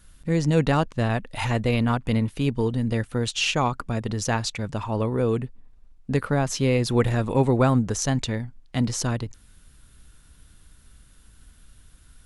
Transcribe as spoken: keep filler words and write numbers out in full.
There is no doubt that, had they not been enfeebled in their first shock by the disaster of the Hollow Road, the cuirassiers would have overwhelmed the center and decided